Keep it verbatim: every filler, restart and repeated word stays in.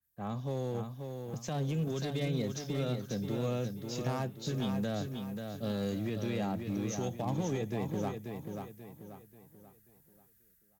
然后，然后像英国这边也出了很多其他知名的呃乐队啊，比如说皇后乐队，对吧？对吧？